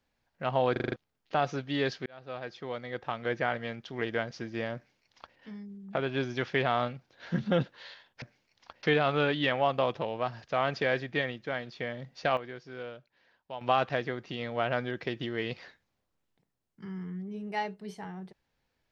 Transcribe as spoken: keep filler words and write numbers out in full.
然后我大四毕业暑假的时候还去我那个堂哥家里面住了一段时间，他嗯，的日子就非常非常的一眼望到头吧。早上起来去店里转一圈，下午就是网吧、台球厅，晚上就是 K T V。嗯，你应该不想要这样。